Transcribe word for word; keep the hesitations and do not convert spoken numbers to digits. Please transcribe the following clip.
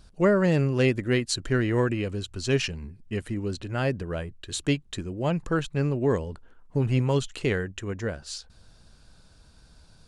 Wherein lay the great superiority of his position if he was denied the right to speak to the one person in the world whom he most cared to address?